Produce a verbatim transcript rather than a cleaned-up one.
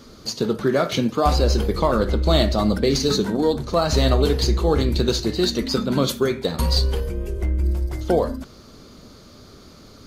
to the production process of the car at the plant on the basis of world-class analytics according to the statistics of the most breakdowns. four.